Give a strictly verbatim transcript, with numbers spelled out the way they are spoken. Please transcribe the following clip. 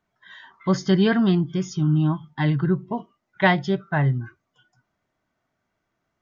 Posteriormente se unió al grupo Calle Palma.